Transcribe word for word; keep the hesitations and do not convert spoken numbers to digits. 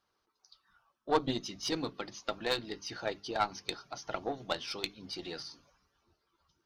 Обе эти темы представляют для Тихоокеанских островов большой интерес.